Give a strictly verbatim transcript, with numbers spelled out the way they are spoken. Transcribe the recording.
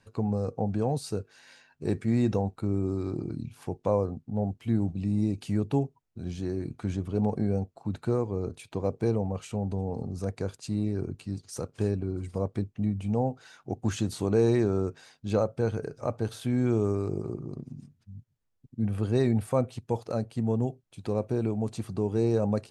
comme euh, ambiance. Et puis, donc, euh, il faut pas non plus oublier Kyoto, j'ai, que j'ai vraiment eu un coup de cœur. Euh, Tu te rappelles, en marchant dans un quartier euh, qui s'appelle, euh, je me rappelle plus du nom, au coucher de soleil, euh, j'ai aper- aperçu euh, une vraie, une femme qui porte un kimono. Tu te rappelles, le motif doré, un